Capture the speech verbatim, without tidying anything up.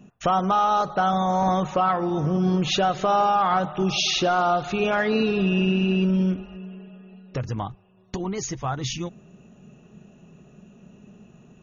فما تنفعهم شفاعة الشافعين। तर्जमा, तो उन्हें सिफारिशियों